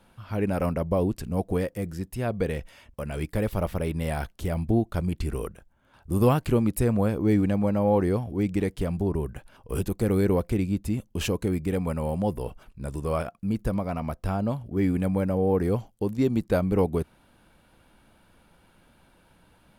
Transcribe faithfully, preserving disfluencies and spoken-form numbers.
harĩ na roundabout no kuoya exit ya mbere ona wikare barabara-inĩ ya Kiambu Kamiti Road. Thutha wa kilomita ĩmwe wĩyune mwena wa ũrĩo wĩingĩre Kiambu Road, ũhĩtũke rũĩ rwa Kĩrigiti ũcoke wĩingĩre mwena wa ũmotho, na thutha wa mita magana matano wĩyune mwena wa ũrĩo ũthiĩ mita mĩrongo